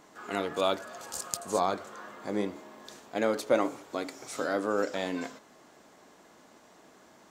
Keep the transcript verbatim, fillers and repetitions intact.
another vlog. Vlog. I mean, I know it's been like forever, and